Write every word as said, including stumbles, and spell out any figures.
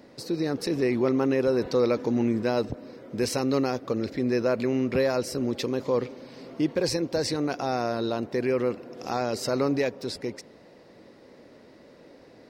Estudiantes de igual manera de toda la comunidad de Sandoná con el fin de darle un realce mucho mejor y presentación al anterior a salón de actos que